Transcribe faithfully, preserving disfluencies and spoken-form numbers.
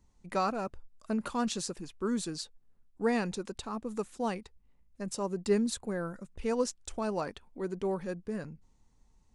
He got up, unconscious of his bruises, ran to the top of the flight, and saw the dim square of palest twilight where the door had been.